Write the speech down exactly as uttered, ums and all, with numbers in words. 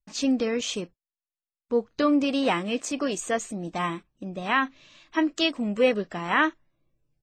catching their sheep. 목동들이 양을 치고 있었습니다. 인데요. 함께 공부해 볼까요?